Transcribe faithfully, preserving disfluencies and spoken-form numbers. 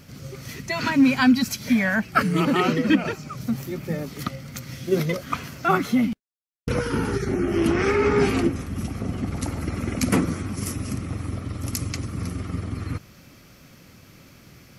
Don't mind me, I'm just here. Okay.